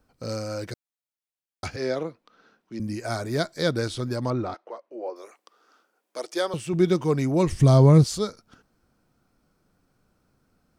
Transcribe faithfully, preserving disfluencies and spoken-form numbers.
eh, air, quindi aria, e adesso andiamo all'acqua, water. Partiamo subito con i Wallflowers.